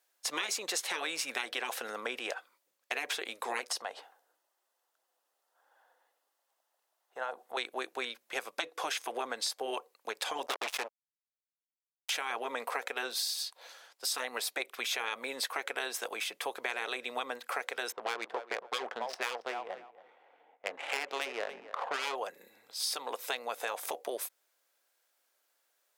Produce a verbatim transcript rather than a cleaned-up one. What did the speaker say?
It's amazing just how easy they get off in the media. It absolutely grates me. You know, we, we, we have a big push for women's sport. We're told that we should show our women cricketers the same respect we show our men's cricketers, that we should talk about our leading women's cricketers the way we talk about Wilt and Southey and, and Hadley and Crowe, and similar thing with our football.